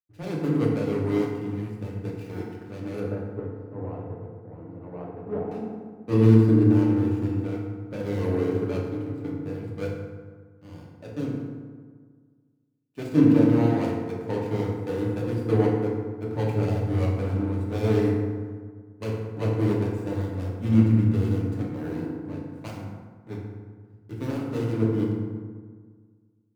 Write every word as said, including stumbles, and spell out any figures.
trying to think of a better word to use than the church, because I know that that takes a lot of different forms and a lot of different beliefs and denominations are better or worse about teaching certain things. But I think just in general, like the culture of faith, at least the one the, the culture that I grew up in was very like like we have been saying, like you need to be dating to marry. Like fine. If you're not dating with me